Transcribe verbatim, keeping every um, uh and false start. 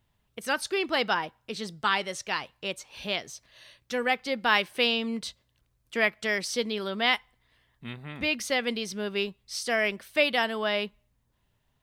It's not screenplay by, it's just by this guy. It's his. Directed by famed director Sidney Lumet. Mm-hmm. Big seventies movie starring Faye Dunaway,